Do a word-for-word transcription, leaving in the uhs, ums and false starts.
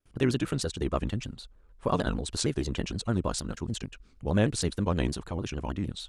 But there is a difference as to the above intentions, for other animals perceive these intentions only by some natural instinct, while man perceives them by means of coalition of ideas.